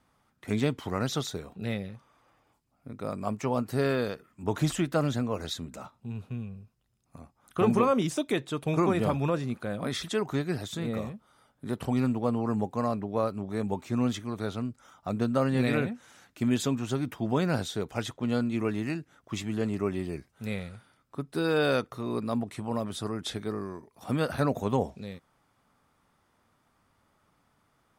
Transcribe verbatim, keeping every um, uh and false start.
굉장히 불안했었어요. 네. 그러니까 남쪽한테 먹힐 수 있다는 생각을 했습니다. 음흠. 어, 그런 동북... 불안함이 있었겠죠. 동권이 그럼요. 다 무너지니까요. 아니, 실제로 그 얘기를 했으니까. 네. 이제 통일은 누가 누구를 먹거나 누가 누구에 먹히는 식으로 돼서는 안 된다는 얘기를 네. 김일성 주석이 두 번이나 했어요. 팔십구 년 일월 일일, 구십일 년 일월 일일. 네. 그때 그 남북 기본합의서를 체결을 하면 해놓고도 네.